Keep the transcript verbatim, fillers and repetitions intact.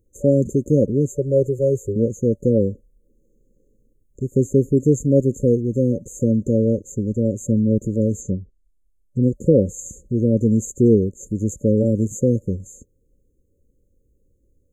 trying to get? What's your motivation? What's your goal? Because if we just meditate without some direction, without some motivation, then of course, without any steerage, we just go around in circles.